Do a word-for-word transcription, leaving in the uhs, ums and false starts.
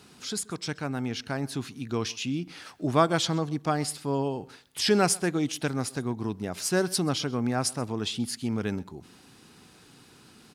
Wszystko czeka na mieszkańców i gości. Uwaga, szanowni państwo, trzynastego i czternastego grudnia w sercu naszego miasta w Oleśnickim Rynku.